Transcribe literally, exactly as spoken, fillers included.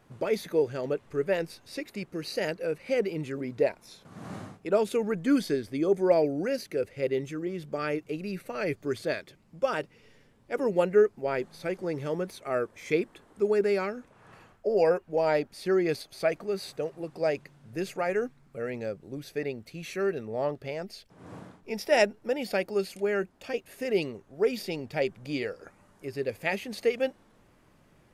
Bicycle helmet prevents sixty percent of head injury deaths. It also reduces the overall risk of head injuries by eighty-five percent. But ever wonder why cycling helmets are shaped the way they are? Or why serious cyclists don't look like this rider, wearing a loose-fitting t-shirt and long pants? Instead, many cyclists wear tight-fitting, racing-type gear. Is it a fashion statement?